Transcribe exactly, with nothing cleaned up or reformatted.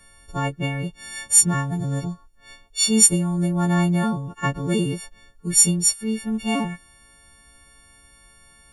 replied Mary, smiling a little. She's the only one I know, I believe, who seems free from care.